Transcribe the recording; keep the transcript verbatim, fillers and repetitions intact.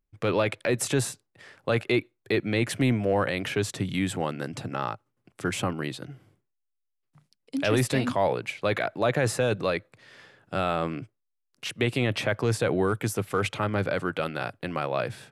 But like, it's just like it, it makes me more anxious to use one than to not for some reason. At least in college. Like, like I said, like, um, making a checklist at work is the first time I've ever done that in my life.